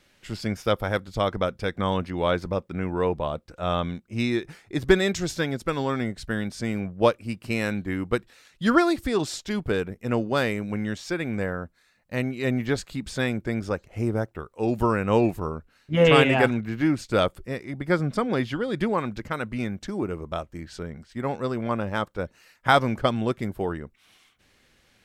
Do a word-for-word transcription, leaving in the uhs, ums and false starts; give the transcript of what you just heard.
Interesting stuff I have to talk about technology-wise about the new robot. Um, he, it's been interesting. It's been a learning experience seeing what he can do. But you really feel stupid in a way when you're sitting there and and you just keep saying things like, "Hey, Vector," over and over, yeah, trying yeah, yeah. to get him to do stuff. Because in some ways, you really do want him to kind of be intuitive about these things. You don't really want to have to have him come looking for you.